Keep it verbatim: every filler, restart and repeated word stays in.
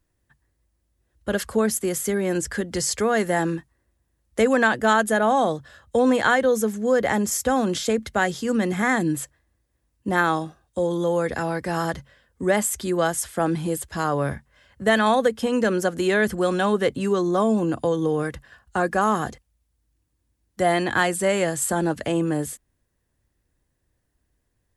But of course the Assyrians could destroy them. They were not gods at all, only idols of wood and stone shaped by human hands. Now, O Lord our God, rescue us from his power. Then all the kingdoms of the earth will know that you alone, O Lord, are God. Then Isaiah, son of Amoz,